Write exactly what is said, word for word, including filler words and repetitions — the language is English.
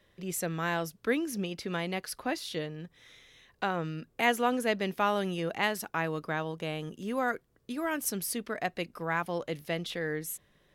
Some miles brings me to my next question. Um, as long as I've been following you as Iowa Gravel Gang, you are you are on some super epic gravel adventures.